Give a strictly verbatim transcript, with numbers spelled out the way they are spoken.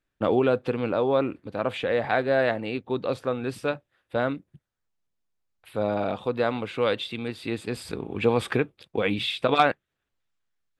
انا اولى الترم الاول ما تعرفش اي حاجه يعني ايه كود اصلا لسه، فاهم؟ فخد يا عم مشروع اتش تي ام ال سي اس اس وجافا سكريبت وعيش طبعا.